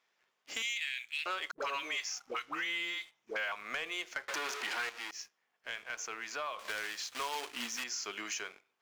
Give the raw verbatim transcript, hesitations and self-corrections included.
He and other economists agree there are many factors behind this, and as a result, there is no easy solution.